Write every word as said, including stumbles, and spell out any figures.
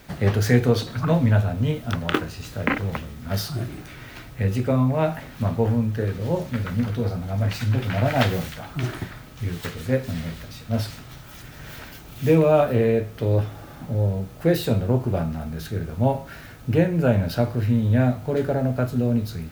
えー、と生徒の皆さんにあのお渡ししたいと思います、はい。えー、時間は、まあ、ごふん程度をめどにお父さんがあまりしんどくならないようにということでお願いいたします。では、えー、とクエスチョンのろくばんなんですけれども、現在の作品やこれからの活動につい